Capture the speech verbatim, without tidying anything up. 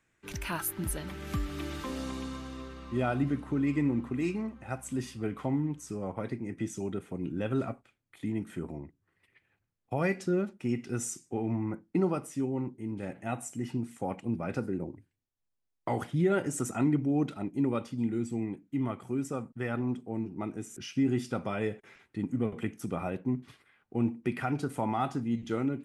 Carstensen. Ja, liebe Kolleginnen und Kollegen, herzlich willkommen zur heutigen Episode von Level Up Klinikführung. Heute geht es um Innovation in der ärztlichen Fort- und Weiterbildung. Auch hier ist das Angebot an innovativen Lösungen immer größer werdend und man ist schwierig dabei, den Überblick zu behalten. Und bekannte Formate wie Journal